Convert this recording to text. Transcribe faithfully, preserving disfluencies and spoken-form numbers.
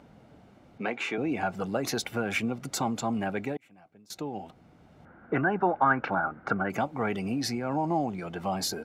Make sure you have the latest version of the TomTom navigation app installed. Enable iCloud to make upgrading easier on all your devices.